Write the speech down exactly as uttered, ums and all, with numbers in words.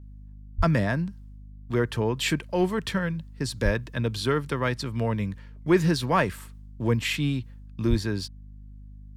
A man, we are told, should overturn his bed and observe the rites of mourning with his wife when she loses